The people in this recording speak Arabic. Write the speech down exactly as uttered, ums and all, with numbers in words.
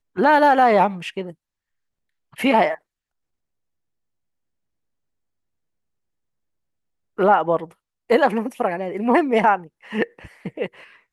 لا لا لا يا عم مش كده. فيها. لا برضه. ايه الافلام اللي بتتفرج عليها دي؟ المهم يعني.